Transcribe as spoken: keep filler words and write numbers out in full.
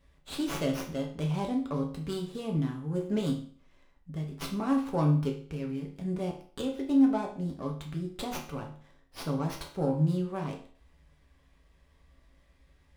She says that they hadn't ought to be here now with me, that it's my form diphtheria and that everything about me ought to be just right, so as to form me right.